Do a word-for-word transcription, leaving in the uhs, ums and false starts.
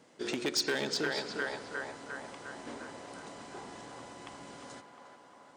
peak experiences?